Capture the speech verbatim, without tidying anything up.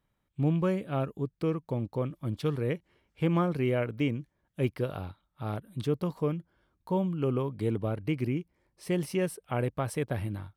ᱢᱩᱢᱵᱟᱭ ᱟᱨ ᱩᱛᱛᱚᱨ ᱠᱳᱝᱠᱚᱱ ᱚᱧᱪᱚᱞ ᱨᱮ ᱦᱮᱢᱟᱞ ᱨᱮᱭᱟᱲ ᱫᱤᱱ ᱟᱹᱭᱠᱟᱹᱜᱼᱟ ᱟᱨ ᱡᱚᱛᱚ ᱠᱷᱚᱱ ᱠᱚᱢ ᱞᱚᱞᱚ ᱜᱮᱞᱵᱟᱨ ᱰᱤᱜᱽᱨᱤ ᱥᱮᱞᱥᱤᱭᱟᱥ ᱟᱰᱮᱯᱟᱥᱮ ᱛᱟᱦᱮᱱᱟ ᱾